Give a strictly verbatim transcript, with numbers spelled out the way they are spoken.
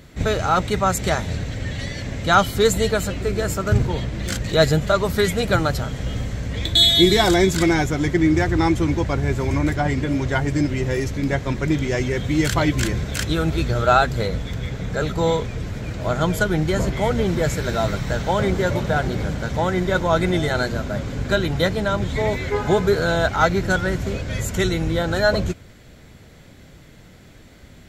आपके पास क्या है? क्या आप फेस नहीं कर सकते क्या सदन को, या जनता को फेस नहीं करना चाहते? इंडिया अलायंस बना है सर, लेकिन इंडिया के नाम से उनको परहेज है। उन्होंने कहा इंडियन मुजाहिदीन भी है, ईस्ट इंडिया कंपनी भी आई है, पी एफ आई भी है। ये उनकी घबराहट है कल को। और हम सब इंडिया से, कौन इंडिया से लगाव रखता है? कौन इंडिया को प्यार नहीं करता? कौन इंडिया को आगे नहीं ले आना चाहता है? कल इंडिया के नाम को वो आगे कर रहे थे, स्किल इंडिया न जाने